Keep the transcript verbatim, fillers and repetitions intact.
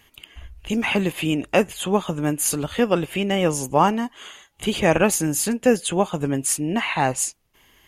Timeḥelfin ad ttwaxedment s lxiḍ, lfina yeẓḍan tikerras-nsent ad ttwaxedment s nnḥas.